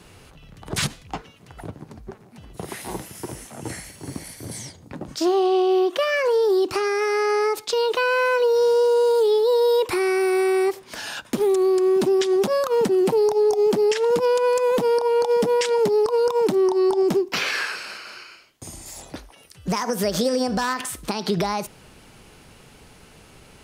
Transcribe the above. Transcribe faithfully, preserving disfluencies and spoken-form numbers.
Jigglypuff, Jigglypuff. That was the helium box. Thank you guys.